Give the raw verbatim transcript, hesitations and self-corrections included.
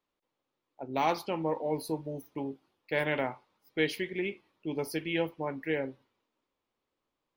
A large number also moved to Canada, specifically to the city of Montreal.